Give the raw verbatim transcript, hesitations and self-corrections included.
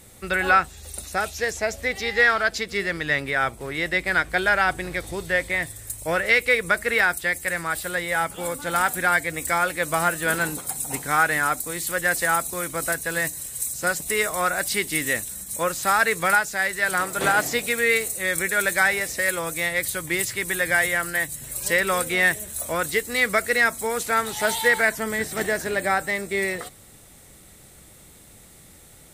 अल्हम्दुलिल्लाह सबसे सस्ती चीज़ें और अच्छी चीज़ें मिलेंगी आपको। ये देखें ना, कलर आप इनके खुद देखें और एक एक बकरी आप चेक करें माशाल्लाह। ये आपको चला फिरा के निकाल के बाहर जो है ना दिखा रहे हैं आपको, इस वजह से आपको भी पता चले सस्ती और अच्छी चीज़ें। और सारी बड़ा साइज़ है अल्हम्दुलिल्लाह। अस्सी की भी वीडियो लगाई है, सेल हो गए हैं। एक सौ बीस की भी लगाई है हमने, सेल हो गई हैं। और जितनी बकरियां पोस्ट हम सस्ते पैसों में इस वजह से लगाते हैं, इनकी